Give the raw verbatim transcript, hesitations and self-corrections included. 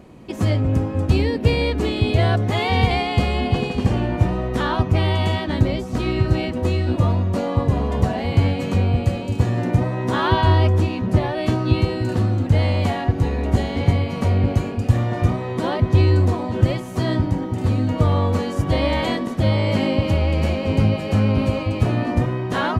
He said, you give me a pain. How can I miss you if you won't go away? I keep telling you day after day, but you won't listen. You always stay and stay. How